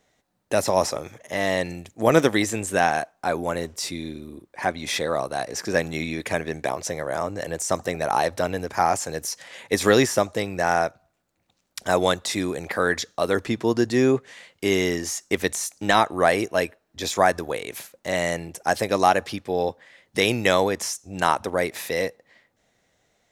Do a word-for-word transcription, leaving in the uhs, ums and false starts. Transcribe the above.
That's awesome. And one of the reasons that I wanted to have you share all that is because I knew you had kind of been bouncing around, and it's something that I've done in the past, and it's it's really something that I want to encourage other people to do is if it's not right, like just ride the wave. And I think a lot of people they know it's not the right fit,